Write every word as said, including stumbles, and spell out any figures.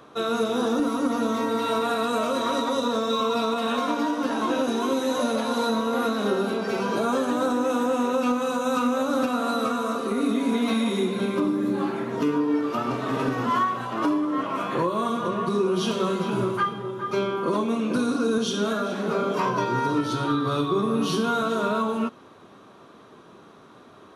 ومن